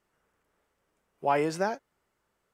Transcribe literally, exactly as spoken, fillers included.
Why is that?